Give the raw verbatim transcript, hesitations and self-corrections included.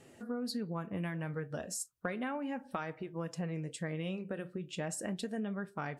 rows we want in our numbered list. Right now we have five people attending the training, but if we just enter the number five